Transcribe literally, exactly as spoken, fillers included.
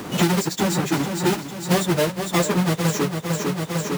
During the sixteenth century, slaves also had also been taken as true.